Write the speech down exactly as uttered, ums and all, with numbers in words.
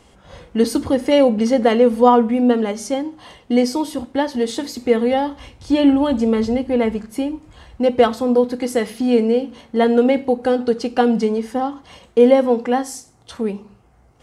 Le sous-préfet est obligé d'aller voir lui-même la scène, laissant sur place le chef supérieur qui est loin d'imaginer que la victime n'est personne d'autre que sa fille aînée, la nommée Pokan Tochekam Jennifer, élève en classe trois.